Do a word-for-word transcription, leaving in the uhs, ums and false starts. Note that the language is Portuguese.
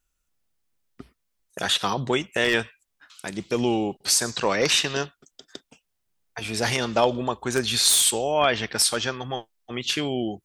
Acho que é uma boa ideia. Ali pelo centro-oeste, né? Às vezes arrendar alguma coisa de soja, que a soja normalmente o,